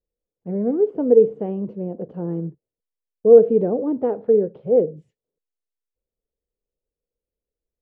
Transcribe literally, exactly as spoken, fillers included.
I remember somebody saying to me at the time, well, if you don't want that for your kids,